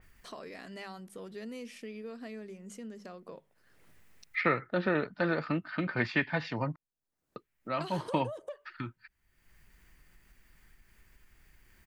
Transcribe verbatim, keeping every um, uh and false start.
草原那样子，我觉得那是一个很有灵性的小狗。是，但是但是很很可惜，它喜欢，然后